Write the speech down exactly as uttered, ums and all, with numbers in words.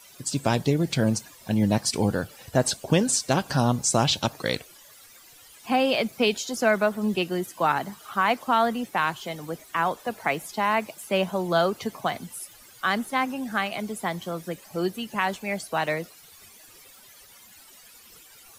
sixty-five day returns on your next order. That's quince.com slash upgrade. Hey, it's Paige DeSorbo from Giggly Squad. High quality fashion without the price tag. Say hello to Quince. I'm snagging high-end essentials like cozy cashmere sweaters.